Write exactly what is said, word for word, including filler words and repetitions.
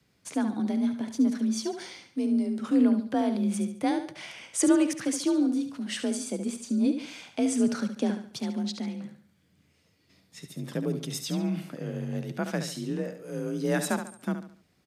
Cela en dernière partie de notre émission, mais ne brûlons pas les étapes. Selon l'expression, on dit qu'on choisit sa destinée. Est-ce votre cas, Pierre Bronstein ? C'est une très bonne question. Euh, elle n'est pas facile. Euh, il y a un certain